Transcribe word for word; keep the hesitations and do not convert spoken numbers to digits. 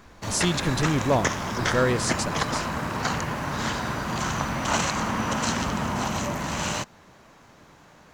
The siege continued long, with various successes.